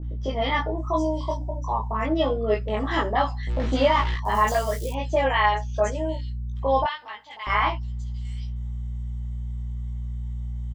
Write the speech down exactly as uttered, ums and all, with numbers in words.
chị thấy là cũng không không không có quá nhiều người kém hẳn đâu. Thậm chí là ở Hà Nội chị hay trêu là có những cô bác bán trà đá ấy,